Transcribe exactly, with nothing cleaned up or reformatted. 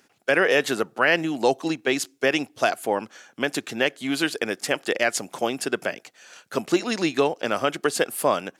BettorEdge is a brand new locally based betting platform meant to connect users and attempt to add some coin to the bank. Completely legal and one hundred percent fun,